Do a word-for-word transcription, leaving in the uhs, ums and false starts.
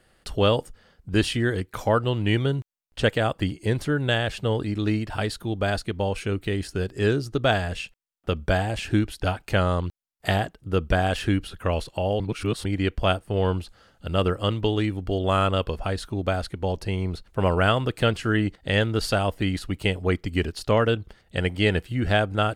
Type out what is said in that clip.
twelfth this year at Cardinal Newman. Check out the International Elite High School Basketball Showcase that is the Bash, the bash hoops dot com, at the Bash Hoops across all social media platforms. Another unbelievable lineup of high school basketball teams from around the country and the Southeast. We can't wait to get it started. And again, if you have not